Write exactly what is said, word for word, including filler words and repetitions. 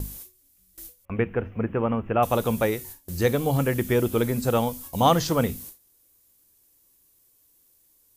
అంబేద్కర్ స్మృతివనం శిలాఫలకంపై జగన్మోహన్ రెడ్డి పేరు తొలగించడం అమానుషమని